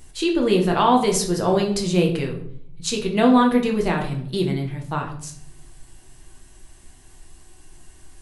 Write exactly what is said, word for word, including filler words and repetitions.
She believed that all this was owing to Jae-gu, and she could no longer do without him, even in her thoughts.